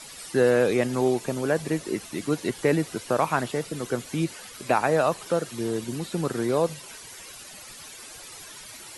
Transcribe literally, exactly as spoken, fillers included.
يعني انه كان ولاد رزق الجزء الثالث الصراحه انا شايف انه كان فيه دعايه اكتر لموسم الرياض